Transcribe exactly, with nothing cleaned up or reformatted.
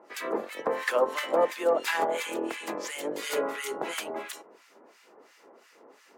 Cover up your eyes and everything.